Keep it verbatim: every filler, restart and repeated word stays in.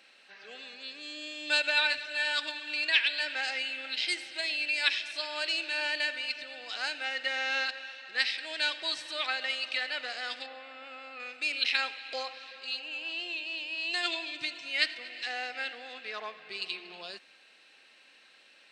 ثم بعثناهم لنعلم أي الحزبين أحصى لما لبثوا أمدا نحن نقص عليك نبأهم بالحق إنهم فتية آمنوا بربهم